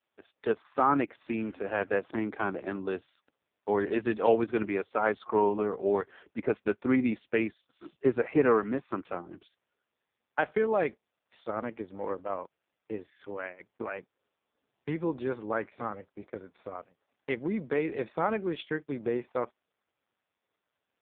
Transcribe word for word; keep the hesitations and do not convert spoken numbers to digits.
does Sonic seem to have that same kind of endless, or is it always going to be a side scroller, or because the three D space is a hit or a miss sometimes? I feel like Sonic is more about his swag. Like, people just like Sonic because it's Sonic. If we base, if Sonic was strictly based off